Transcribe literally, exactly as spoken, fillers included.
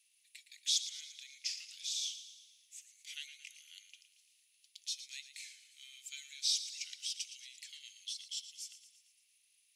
expanding Travis from Poundland to make uh, various projects, toy cars, that sort of thing.